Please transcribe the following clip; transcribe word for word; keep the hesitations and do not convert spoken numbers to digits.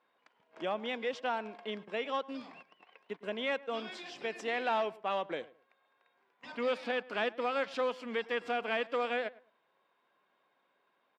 Ja, wir haben gestern im Prägarten getrainiert und speziell auf Powerplay. Du hast heute drei Tore geschossen, wird jetzt auch drei Tore